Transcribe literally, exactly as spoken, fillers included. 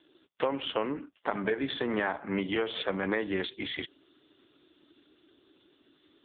Thomson també dissenyà millors xemeneies i sistemes